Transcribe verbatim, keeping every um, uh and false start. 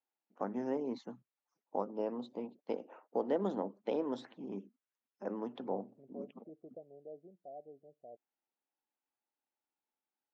Pode ver isso. Podemos tem que ter. Podemos não, temos que ir. É muito bom. Muito bom. Notifique também das empadas, né, cara?